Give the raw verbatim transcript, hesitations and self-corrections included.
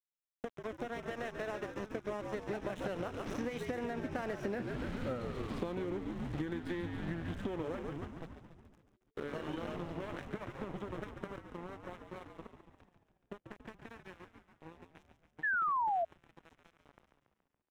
Galatasaray'da herhalde sizi rahatsız ediyor, başlarına. Size işlerinden bir tanesini evet, sanıyorum geleceğin bilgisi olarak e,